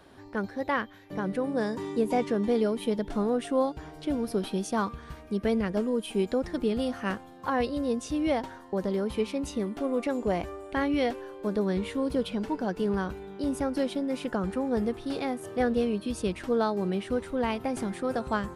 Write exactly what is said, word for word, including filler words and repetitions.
港科大、港中文也在准备留学的朋友说，这五所学校，你被哪个录取都特别厉害。二一年七月，我的留学申请步入正轨，八月我的文书就全部搞定了。印象最深的是港中文的 P S 亮点语句写出了我没说出来但想说的话。